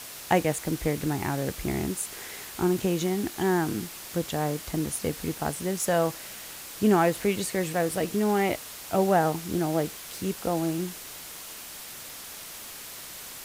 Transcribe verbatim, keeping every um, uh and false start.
I guess, compared to my outer appearance on occasion, um, which I tend to stay pretty positive. So, you know, I was pretty discouraged, but I was like, you know what? Oh, well, you know, like, keep going.